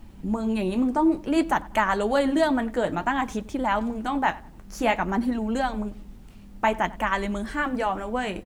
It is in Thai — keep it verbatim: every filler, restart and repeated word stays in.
มึงอย่างนี้มึงต้องรีบจัดการแล้วเว้ยเรื่องมันเกิดมาตั้งอาทิตย์ที่แล้วมึงต้องแบบเคลียร์กับมันให้รู้เรื่องมึงไปจัดการเลยมึงห้ามยอมนะเว้ย